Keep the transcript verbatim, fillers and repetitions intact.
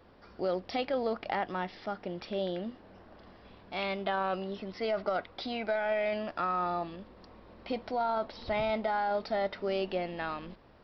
we'll take a look at my fucking team. And um, you can see I've got Cubone, um, Piplup, Sandile, Turtwig, and um,